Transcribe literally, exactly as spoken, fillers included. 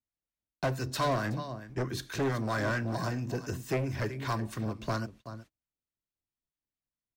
At the time, it was clear in my own mind that the thing had come from the planet.